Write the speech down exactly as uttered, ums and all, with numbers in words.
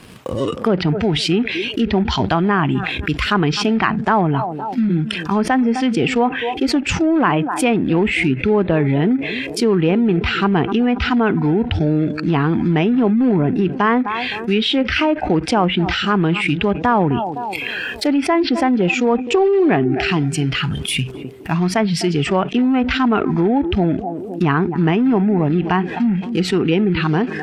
各种步行，一同跑到那里，比他们先赶到了。嗯，然后三十四节说，耶稣出来见有许多的人，就怜悯他们，因为他们如同羊没有牧人一般，于是开口教训他们许多道理。这里三十三节说，众人看见他们去。然后三十四节说，因为他们如同羊没有牧人一般，嗯，耶稣怜悯他们，